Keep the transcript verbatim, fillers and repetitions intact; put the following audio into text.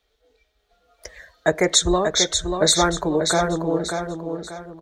Aquests blocs es van col·locar damunt